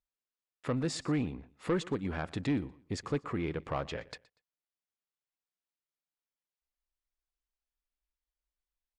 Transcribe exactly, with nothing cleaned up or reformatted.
From this screen, first what you have to do is click Create a Project.